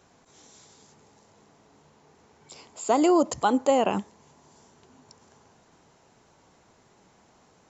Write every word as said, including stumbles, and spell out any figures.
салют пантера